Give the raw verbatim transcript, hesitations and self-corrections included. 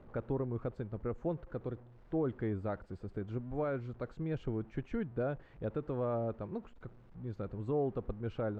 которым их оценить. Например, фонд, который только из акций состоит. Же бывает же так смешивают чуть-чуть, да, и от этого там, ну, как, не знаю, там золото подмешали,